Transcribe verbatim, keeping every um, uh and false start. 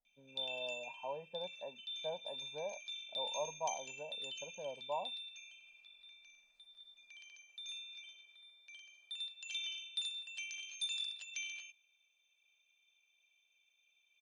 حوالي تلات أج... تلات أجزاء أو أربع أجزاء، يا تلاتة يا أربعة.